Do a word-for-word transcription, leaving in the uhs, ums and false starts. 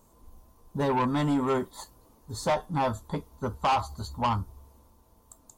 There were many routes. The sat-nav picked the fastest one.